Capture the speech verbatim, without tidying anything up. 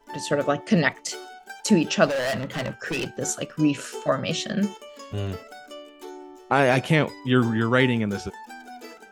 to sort of like connect to each other and kind of create this like reef formation. Mm. I, I can't. Your your writing in this